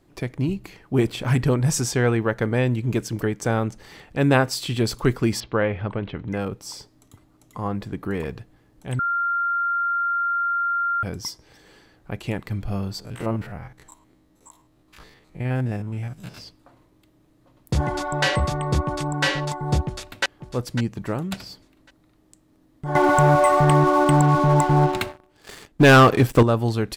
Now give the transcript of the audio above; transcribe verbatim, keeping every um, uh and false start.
technique, which I don't necessarily recommend. You can get some great sounds, and that's to just quickly spray a bunch of notes onto the grid. And because I can't compose a drum track. And then we have this. Let's mute the drums. Now, if the levels are too